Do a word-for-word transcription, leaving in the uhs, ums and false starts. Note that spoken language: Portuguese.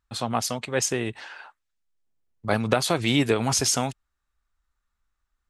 transformação que vai ser, vai mudar a sua vida, uma sessão